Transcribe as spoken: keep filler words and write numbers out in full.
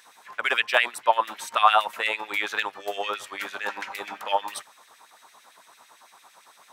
a bit of a James Bond style thing. We use it in wars, we use it in, in bombs.